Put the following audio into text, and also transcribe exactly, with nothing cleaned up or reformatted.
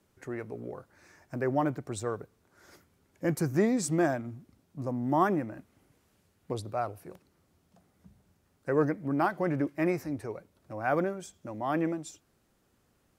of the war, and they wanted to preserve it. And to these men, the monument was the battlefield. They were, were not going to do anything to it. No avenues, no monuments,